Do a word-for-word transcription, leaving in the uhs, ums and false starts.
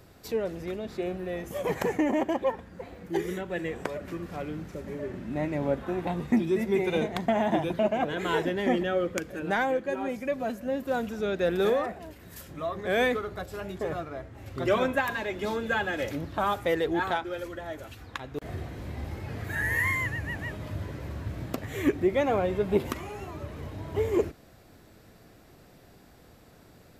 Ashrams, you know, shameless. पूर्णपणे वरतून खालून सगळे. नाही नाही वरतून खालून तुझेच मित्र. नाही माझे नाही, मी नाही ओळखत. नाही ओळखत मी इकडे बसलोच तू आमच्या सोबत. हॅलो ब्लॉग में कचरा नीचे डाल रहा है. घेऊन जाणार आहे, घेऊन जाणार आहे. उठा पहिले उठा. कुठे आहे का? ठीक आहे ना माझी.